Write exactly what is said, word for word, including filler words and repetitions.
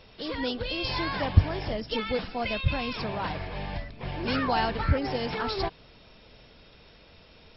evening, issued the princess to wait for the prince to arrive. Meanwhile, the princes are